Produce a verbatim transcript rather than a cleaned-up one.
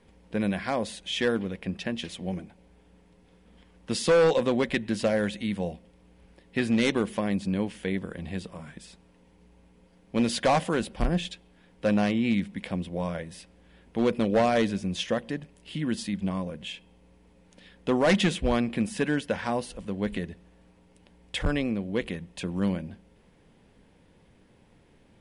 than in a house shared with a contentious woman. The soul of the wicked desires evil. His neighbor finds no favor in his eyes. When the scoffer is punished, the naive becomes wise. But when the wise is instructed, he receives knowledge. The righteous one considers the house of the wicked, turning the wicked to ruin.